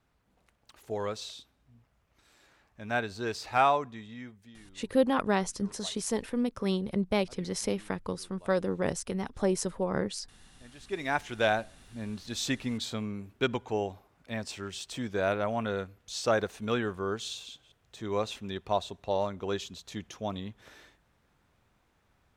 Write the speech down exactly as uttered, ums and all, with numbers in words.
for us, and that is this: how do you view... She could not rest until she sent for McLean and begged him to save Freckles from further risk in that place of horrors. And just getting after that and just seeking some biblical answers to that, I want to cite a familiar verse to us from the Apostle Paul in Galatians two twenty.